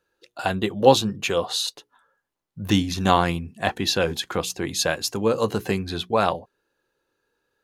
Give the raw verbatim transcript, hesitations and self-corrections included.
And it wasn't just these nine episodes across three sets. There were other things as well.